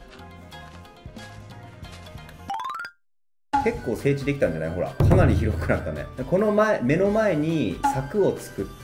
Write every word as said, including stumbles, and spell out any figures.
結構整地できたんじゃない？ほら、かなり広くなったね。この前、目の前に柵を作っ